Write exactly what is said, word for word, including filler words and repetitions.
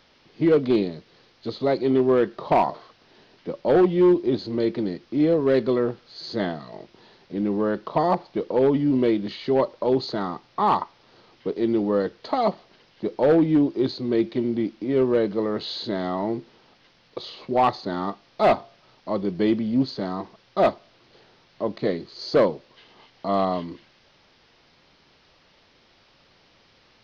Here again, just like in the word cough, the O U is making an irregular sound. In the word cough, the O U made the short O sound, ah. But in the word tough, the O U is making the irregular sound, schwa sound, uh, or the baby U sound, uh. Okay, so, um,